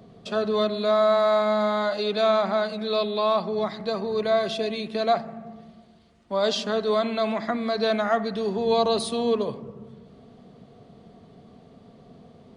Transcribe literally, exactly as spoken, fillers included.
أشهد أن لا إله إلا الله وحده لا شريك له وأشهد أن محمدًا عبده ورسوله